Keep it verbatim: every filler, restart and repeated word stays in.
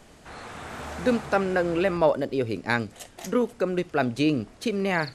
đâm tâm nâng lên mộ nền yêu hình ăn ru cầm đi làm gì chim nè